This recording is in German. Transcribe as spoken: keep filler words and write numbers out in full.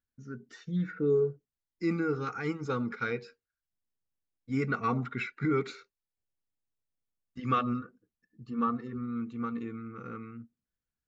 diese tiefe innere Einsamkeit jeden Abend gespürt, die man, die man eben, die man eben ähm,